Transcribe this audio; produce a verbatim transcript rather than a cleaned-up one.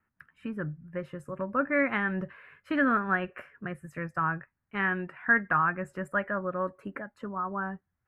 she's a vicious little booger, and she doesn't like my sister's dog. And her dog is just like a little teacup chihuahua.